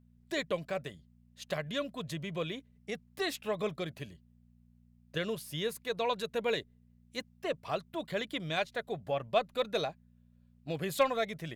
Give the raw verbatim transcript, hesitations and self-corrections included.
ଏତେ ଟଙ୍କା ଦେଇ ଷ୍ଟାଡିୟମକୁ ଯିବି ବୋଲି ଏତେ ଷ୍ଟ୍ରଗଲ୍ କରିଥିଲି, ତେଣୁ ସି.ଏସ୍.କେ. ଦଳ ଯେତେବେଳେ ଏତେ ଫାଲ୍‌ତୁ ଖେଳିକି ମ୍ୟାଚ୍‌ଟାକୁ ବରବାଦ କରିଦେଲା, ମୁଁ ଭୀଷଣ ରାଗିଥିଲି ।